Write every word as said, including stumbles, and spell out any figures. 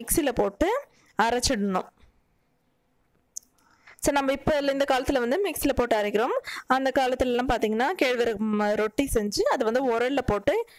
மிக்ஸியில் போட்டு அரைச்சிடணும். ஸோ நம்ம இப்போ இந்த காலத்தில் வந்து மிக்ஸியில் போட்டு அரைக்கிறோம். அந்த காலத்துலலாம் பார்த்திங்கன்னா கேழ்வரகு ரொட்டி செஞ்சு அது வந்து உரலில் போட்டு